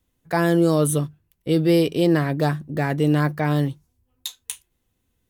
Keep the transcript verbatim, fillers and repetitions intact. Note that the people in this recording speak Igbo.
aka nri ọzọ ebe ị na-aga ga-adị n'aka nri.